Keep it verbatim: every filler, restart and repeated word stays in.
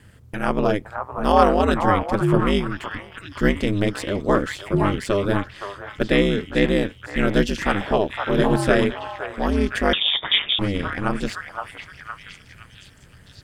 And I'll be like, no, I don't want to drink, because for me, drinking makes it worse for me. So then, but they, they didn't, you know, they're just trying to help. Or they would say, why don't you try me? And I'm just,